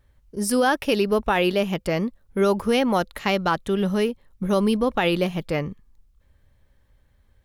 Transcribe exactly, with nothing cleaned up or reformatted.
জুৱা খেলিব পাৰিলেহেঁতেন ৰঘুৱে মদ খাই বাতুল হৈ ভ্ৰমিব পাৰিলেহেঁতেন